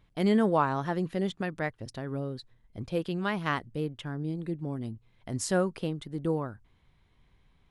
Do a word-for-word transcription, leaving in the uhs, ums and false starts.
and in a while, having finished my breakfast, I rose, and taking my hat, bade Charmian good morning, and so came to the door.